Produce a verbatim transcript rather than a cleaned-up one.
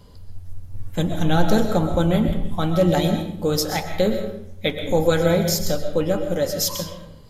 When another component on the line goes active, it overrides the pull-up resistor.